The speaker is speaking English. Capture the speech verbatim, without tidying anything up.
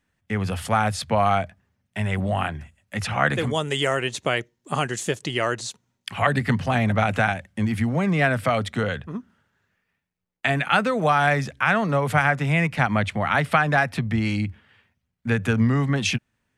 it was a flat spot, and they won. It's hard to They com- won the yardage by one hundred fifty yards. Hard to complain about that. And if you win the N F L, it's good. Mm-hmm. And otherwise, I don't know if I have to handicap much more. I find that to be that the movement should